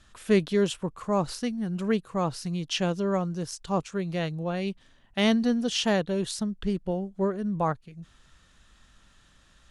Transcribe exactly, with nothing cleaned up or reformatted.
Figures were crossing and recrossing each other on this tottering gangway, and in the shadows some people were embarking.